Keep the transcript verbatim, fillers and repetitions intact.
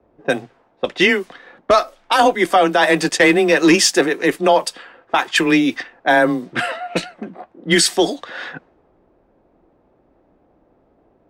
then it's up to you. But I hope you found that entertaining, at least, if, if not factually um, useful.